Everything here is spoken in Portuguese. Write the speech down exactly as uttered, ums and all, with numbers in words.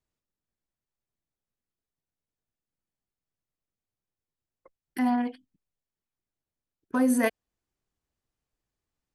É, pois é.